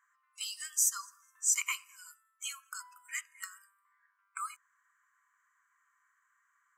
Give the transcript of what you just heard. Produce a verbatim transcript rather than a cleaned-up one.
Vì gương xấu sẽ ảnh hưởng tiêu cực rất lớn đối